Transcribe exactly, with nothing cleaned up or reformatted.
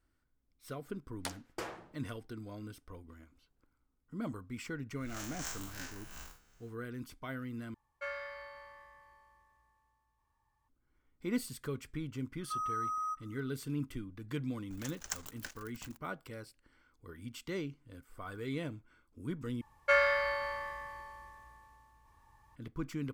self-improvement, and health and wellness programs. Remember, be sure to join our mastermind group over at Inspiring Them. Hey, this is Coach P, Jim Pusateri, and you're listening to the Good Morning Minute of Inspiration podcast, where each day at five a.m. we bring you and to put you into